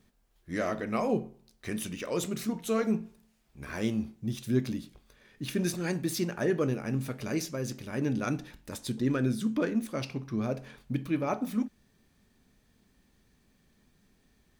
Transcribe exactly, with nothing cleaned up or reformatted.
Ja, genau. Kennst du dich aus mit Flugzeugen? Nein, nicht wirklich. Ich finde es nur ein bisschen albern, in einem vergleichsweise kleinen Land, das zudem eine super Infrastruktur hat, mit privaten Flugzeugen